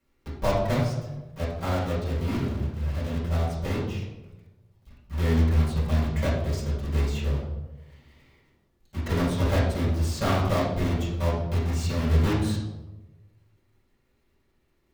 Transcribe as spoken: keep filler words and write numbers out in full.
podcast that I interview the Heavenly Clouds page. There you can also find the track list of today's show. You can also head to the SoundCloud page of Edition Deluxe